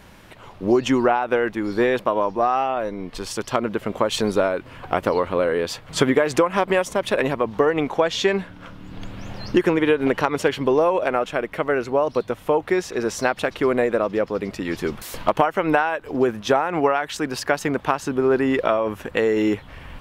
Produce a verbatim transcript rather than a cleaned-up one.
would you rather do this, blah, blah, blah, and just a ton of different questions that I thought were hilarious. So if you guys don't have me on Snapchat and you have a burning question, you can leave it in the comment section below and I'll try to cover it as well, but the focus is a Snapchat Q and A that I'll be uploading to YouTube. Apart from that, with John, we're actually discussing the possibility of a